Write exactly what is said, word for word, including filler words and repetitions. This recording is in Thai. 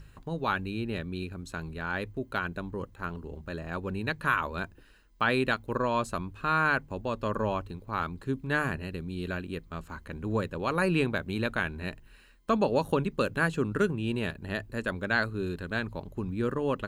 เมื่อวานนี้เนี่ยมีคำสั่งย้ายผู้การตำรวจทางหลวงไปแล้ววันนี้นักข่าวอะไปดักรอสัมภาษณ์ผบตรถึงความคืบหน้านะเดี๋ยวมีรายละเอียดมาฝากกันด้วยแต่ว่าไล่เรียงแบบนี้แล้วกันฮะต้องบอกว่าคนที่เปิดหน้าชนเรื่องนี้เนี่ยนะฮะถ้าจำกันได้ก็คือทางด้านของคุณวิโรจน์